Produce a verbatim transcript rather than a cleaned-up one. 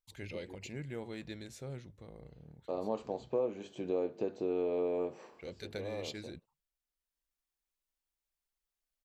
Est-ce que je devrais continuer de lui envoyer des messages ou pas? euh, ou je Bah, pense moi, je que pense pas, juste tu devrais peut-être. euh, je pff, je sais devrais peut-être aller pas, chez ça. elle.